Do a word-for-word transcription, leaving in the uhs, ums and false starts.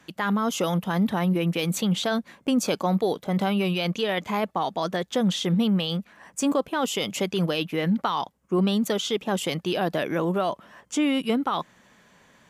大猫熊团团圆圆庆生，并且公布团团圆圆第二胎宝宝的正式命名，经过票选确定为元宝，乳名则是票选第二的柔柔。至于元宝